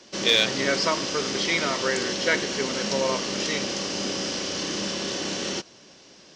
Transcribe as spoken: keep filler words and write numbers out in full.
Yeah. You have something for the machine operator to check it to when they pull it off the machine.